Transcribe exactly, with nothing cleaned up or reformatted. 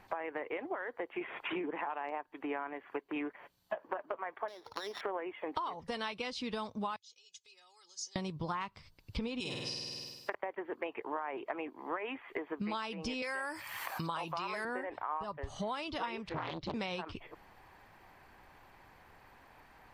by the N-word that you spewed out, I have to be honest with you. But but my point is race relations. Oh, then I guess you don't watch H B O or listen to any black comedians. But that doesn't make it right. I mean, race is a big my thing. Dear, my Obama's dear, the point race I'm trying to make...